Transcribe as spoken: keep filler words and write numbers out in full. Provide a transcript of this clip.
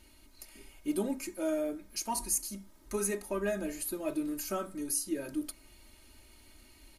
Et donc, euh, je pense que ce qui posait problème à, justement à Donald Trump, mais aussi à d'autres